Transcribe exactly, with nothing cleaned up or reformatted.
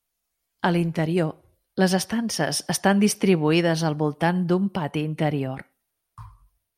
A l'interior, les estances estan distribuïdes al voltant d'un pati interior.